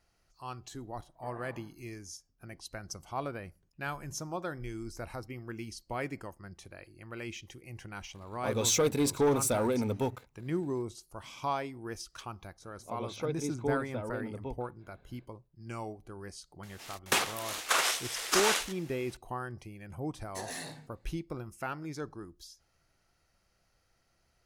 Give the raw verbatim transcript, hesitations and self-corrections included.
onto what already is an expensive holiday. Now, in some other news that has been released by the government today in relation to international arrivals... I'll go straight to these quotes that are written in the book. The new rules for high-risk contacts are as follows. And this is very, very important that people know the risk when you're travelling abroad. It's fourteen days quarantine in hotels for people in families or groups